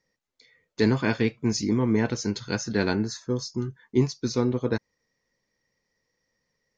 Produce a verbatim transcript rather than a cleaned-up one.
Dennoch erregten sie immer mehr das Interesse der Landesfürsten, insbesondere der